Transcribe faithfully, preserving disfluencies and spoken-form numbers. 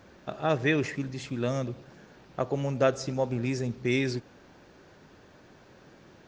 a, a ver os filhos desfilando, a comunidade se mobiliza em peso.